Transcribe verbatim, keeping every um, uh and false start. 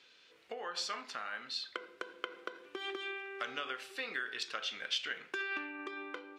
Or sometimes another finger is touching that string.